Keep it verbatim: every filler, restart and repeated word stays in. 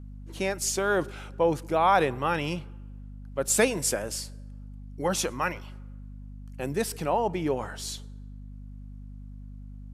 You can't serve both God and money. But Satan says, worship money, and this can all be yours.